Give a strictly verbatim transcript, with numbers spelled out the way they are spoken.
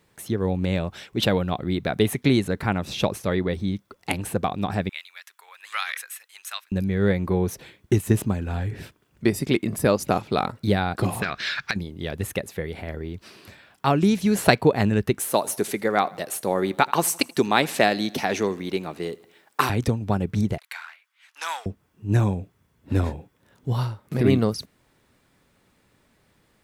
six-year-old male, which I will not read, but basically it's a kind of short story where he angsts about not having anywhere to go, and then he right. looks at himself in the mirror and goes, is this my life? Basically incel stuff lah. Yeah, God. incel. I mean, yeah, this gets very hairy. I'll leave you psychoanalytic sorts to figure out that story, but I'll stick to my fairly casual reading of it. I don't want to be that guy. No, no, no. Wow, many knows.